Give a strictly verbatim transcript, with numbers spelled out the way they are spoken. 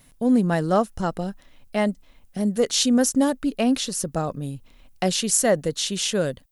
only my love, Papa, and and that she must not be anxious about me, as she said that she should.